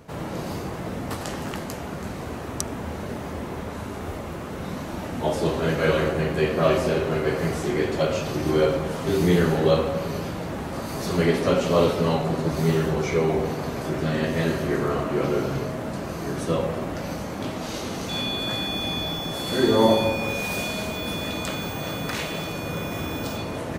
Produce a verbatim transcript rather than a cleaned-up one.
Also, if anybody like to think, they probably said if anybody thinks they get touched, we do have this meter will let if somebody gets touched, let us know, because this meter will show if there's any entity around you other than yourself. There you go.